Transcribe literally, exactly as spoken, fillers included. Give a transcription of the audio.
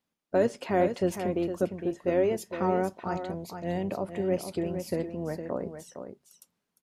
Both characters can be equipped with various power-up items earned after rescuing certain Reploids.